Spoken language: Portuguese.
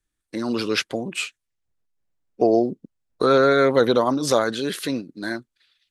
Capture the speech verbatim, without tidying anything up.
em um dos dois pontos, ou é, vai virar uma amizade, enfim, né?